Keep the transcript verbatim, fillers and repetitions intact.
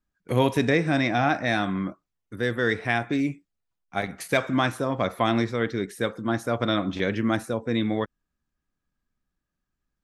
Well, today, honey, I am very, very happy. I accepted myself. I finally started to accept myself, and I don't judge myself anymore.